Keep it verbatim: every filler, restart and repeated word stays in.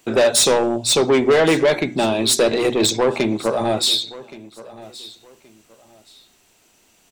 that soul, so we rarely recognize that it is working for us.